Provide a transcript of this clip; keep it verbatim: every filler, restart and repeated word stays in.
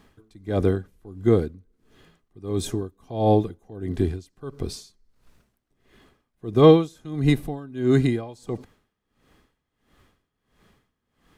together for good, for those who are called according to his purpose. For those whom he foreknew, he also